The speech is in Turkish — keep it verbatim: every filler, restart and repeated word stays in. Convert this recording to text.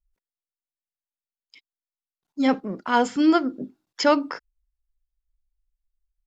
Ya, aslında çok